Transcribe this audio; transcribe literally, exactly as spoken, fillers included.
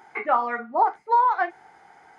dollar lot slot.